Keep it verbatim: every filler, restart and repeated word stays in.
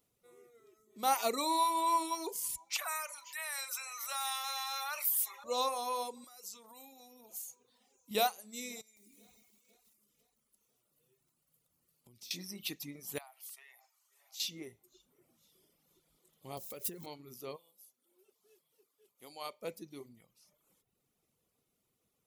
معروف کرده ظرف را مظروف، یعنی اون چیزی که تو این ظرفه چیه؟ محبت امام رضا یا محبت دنیاست؟